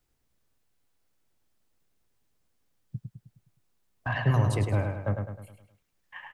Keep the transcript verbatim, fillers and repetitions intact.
啊，那我觉得，嗯